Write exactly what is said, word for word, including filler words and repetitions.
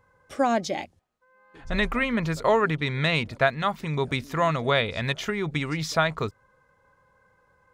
project. An agreement has already been made that nothing will be thrown away and the tree will be recycled.